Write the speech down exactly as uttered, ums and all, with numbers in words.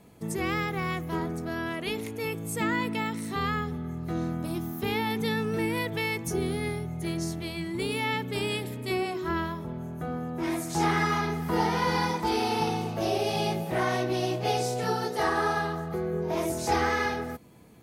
Der der Welt war richtig zeigen kann, wie viel du mir bedeutest, wie lieb ich dich hab. Es Geschenk für dich, ich freu mich, bist du da. Es Geschenk.